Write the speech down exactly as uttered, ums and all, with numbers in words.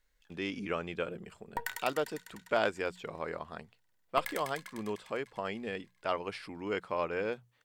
ایرانی داره میخونه. البته تو بعضی از جاهای آهنگ وقتی آهنگ رو نوت‌های پایینه، در واقع شروع کاره،